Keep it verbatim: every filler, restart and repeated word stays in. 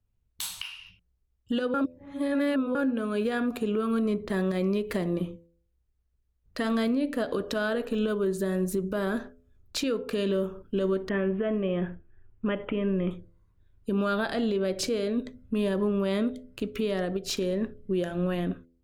Lobo mene ma onongo yam kilwongo ni Tanganyika-ni. Tanganyika otore ki lobo Zanzibar ci okelo lobo Tanzania matin-ni i mwaka alip acel mia abungwen ki pyera abicel wiye angwen.